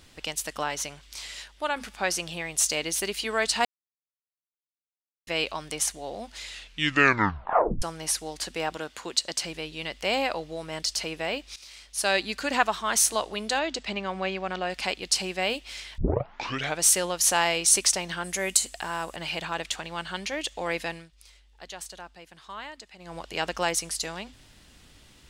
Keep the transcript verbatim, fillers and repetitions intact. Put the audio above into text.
against the glazing. What I'm proposing here instead is that if you rotate T V on this wall, you then on this wall to be able to put a T V unit there or wall mount a T V. So you could have a high slot window depending on where you want to locate your T V. Could have a sill of say sixteen hundred uh, and a head height of twenty-one hundred, or even adjust it up even higher depending on what the other glazing's doing.